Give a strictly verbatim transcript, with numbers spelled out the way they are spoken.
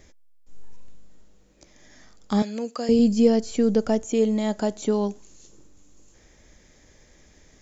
А ну ка иди отсюда котельная котел